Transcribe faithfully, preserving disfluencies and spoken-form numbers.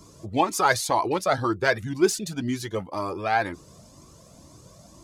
once I saw, once I heard that, if you listen to the music of uh, Aladdin,